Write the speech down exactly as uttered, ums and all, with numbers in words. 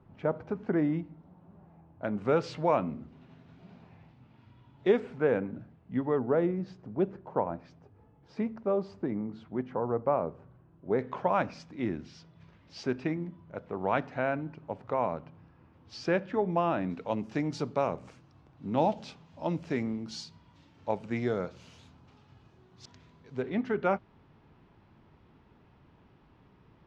chapter three and verse one. If then you were raised with Christ, seek those things which are above, where Christ is, sitting at the right hand of God. Set your mind on things above, not on things of the earth. The introduction